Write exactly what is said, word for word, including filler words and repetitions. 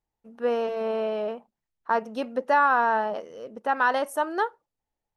ب... هتجيب بتاع بتاع معلقة سمنة،